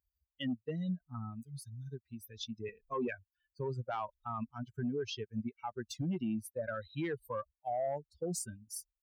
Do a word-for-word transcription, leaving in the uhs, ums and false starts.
And then um, there was another piece that she did. Oh, yeah. So it was about um, entrepreneurship and the opportunities that are here for all Tulsans